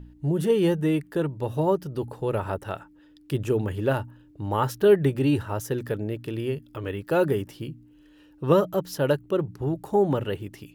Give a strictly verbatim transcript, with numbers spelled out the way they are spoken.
मुझे यह देख कर बहुत दुख हो रहा था कि जो महिला मास्टर डिग्री हासिल करने के लिए अमेरिका गई थी, वह अब सड़क पर भूखों मर रही थी।